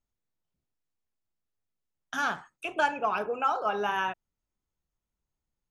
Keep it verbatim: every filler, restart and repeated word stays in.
À, cái tên gọi của nó gọi là